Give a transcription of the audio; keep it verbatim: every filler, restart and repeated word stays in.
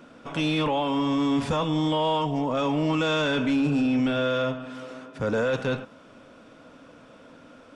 فقيرا فالله أولى بهما فلا تتبعوا